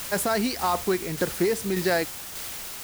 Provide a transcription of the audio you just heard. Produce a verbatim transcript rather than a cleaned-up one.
ऐसा ही आपको एक इंटरफेस मिल जाएगा।